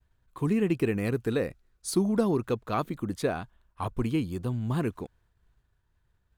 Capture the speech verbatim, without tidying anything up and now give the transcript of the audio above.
குளிரடிக்கிற நேரத்துல சூடா ஒரு கப் காஃபி குடிச்சா அப்படியே இதமா இருக்கும்.